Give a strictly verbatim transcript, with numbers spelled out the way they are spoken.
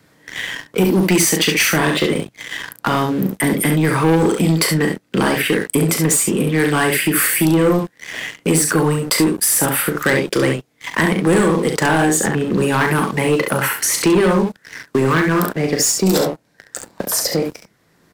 It would be such a tragedy. Um, and, and your whole intimate life, your intimacy in your life, you feel is going to suffer greatly. And it will, it does. I mean, we are not made of steel. We are not made of steel. Let's take